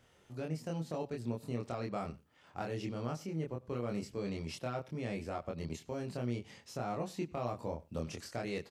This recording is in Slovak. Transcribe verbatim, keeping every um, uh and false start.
Afganistanu sa opäť zmocnil Taliban a režim masívne podporovaný Spojenými štátmi a ich západnými spojencami sa rozsypal ako domček z kariet.